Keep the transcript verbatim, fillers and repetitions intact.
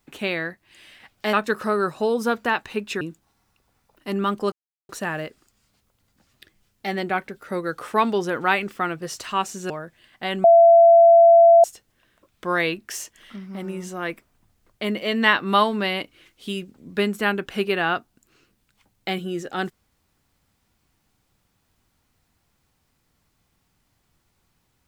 care. And Doctor Kroger holds up that picture, and Monk looks at it. And then Doctor Kroger crumbles it right in front of us, tosses it over, and breaks. Mm-hmm. And he's like, and in that moment, he bends down to pick it up, and he's un.